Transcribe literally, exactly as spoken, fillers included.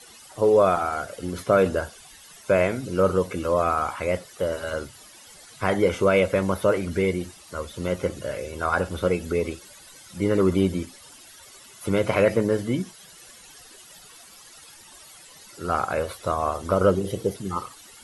هو الستايل ده، فاهم؟ اللي هو الروك، اللي هو حاجات آه، هادية شوية، فاهم؟ مسار إجباري، لو سمعت ال- يعني لو عارف مسار إجباري، دينا الوديدي، سمعت حاجات للناس دي؟ لا يا اسطى، جرب يوسف تسمع.